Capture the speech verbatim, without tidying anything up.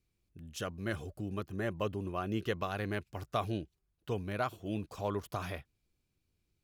جب میں حکومت میں بدعنوانی کے بارے میں پڑھتا ہوں تو میرا خون کھول اٹھتا ہے۔